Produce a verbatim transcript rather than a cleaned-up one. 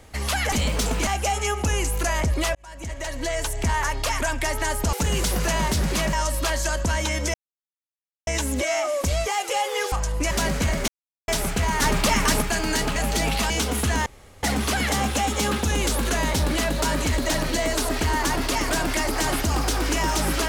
Я гоню быстро, не подъедешь близко. Громкость на сто быстро, я услышу твои визги. Я гоню, не подъедешь близко. Остановись, лихоиться. Я гоню быстро, не подъедешь близко. Громкость на сто, я услышу.